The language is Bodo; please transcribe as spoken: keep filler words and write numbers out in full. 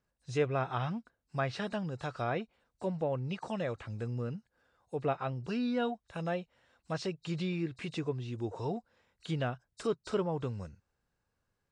जेब्ला आं मायसा दांनो थाखाय कम्पाउन्डनि खनायाव थांदोंमोन, अब्ला आं बैयाव थानाय मासे गिदिर फिथिगम जिबौखौ गिना थोर-थोर मावदोंमोन।